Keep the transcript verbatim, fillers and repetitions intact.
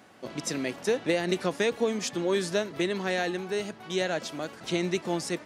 bitirmekti. Ve hani kafaya koymuştum. O yüzden benim hayalimde hep bir yer açmak, kendi konsept